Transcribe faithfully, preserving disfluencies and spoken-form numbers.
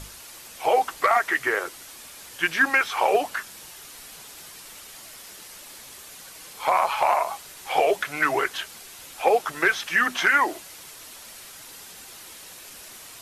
Hulk back again. Did you miss Hulk? Ha ha. Hulk knew it. Hulk missed you too.